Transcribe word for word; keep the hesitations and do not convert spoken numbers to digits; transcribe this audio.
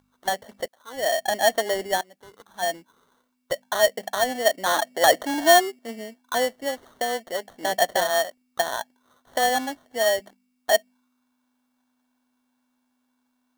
and I took the tire, and as a lady on the boat with him, I, if I ended up not liking him, mm-hmm. I would feel so guilty about that. So I almost feel like